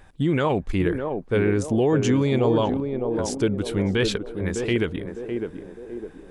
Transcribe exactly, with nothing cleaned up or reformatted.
You know, Peter, that it is Lord Julian alone has stood between Bishop and his hate of you.